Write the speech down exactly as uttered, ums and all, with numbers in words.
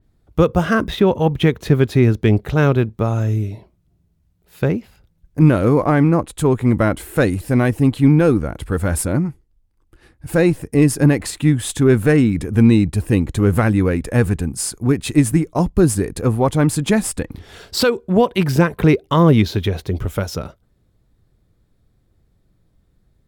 But perhaps your objectivity has been clouded by... faith? No, I'm not talking about faith, and I think you know that, Professor. Faith is an excuse to evade the need to think, to evaluate evidence, which is the opposite of what I'm suggesting. So what exactly are you suggesting, Professor?